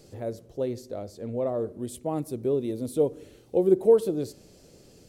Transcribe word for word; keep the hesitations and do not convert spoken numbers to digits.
has placed us and what our responsibility is. And so over the course of this